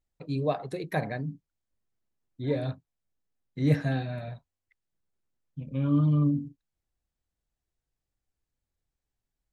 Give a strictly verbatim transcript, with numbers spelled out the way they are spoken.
Iwa itu ikan kan? Iya, iya. Mm.